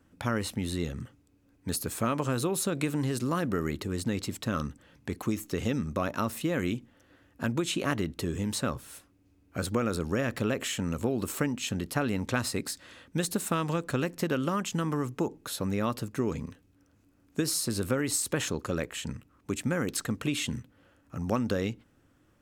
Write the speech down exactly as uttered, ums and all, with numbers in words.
Paris Museum. Mister Fabre has also given his library to his native town, bequeathed to him by Alfieri, and which he added to himself. As well as a rare collection of all the French and Italian classics, Mister Fabre collected a large number of books on the art of drawing. This is a very special collection, which merits completion, and one day